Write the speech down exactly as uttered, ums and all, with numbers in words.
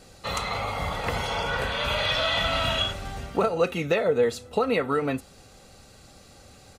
Well, looky there, there's plenty of room in